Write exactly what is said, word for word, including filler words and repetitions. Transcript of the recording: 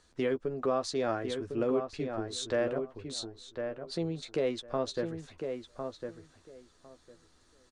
The open glassy eyes with lowered pupils stared upwards, seeming to gaze past everything.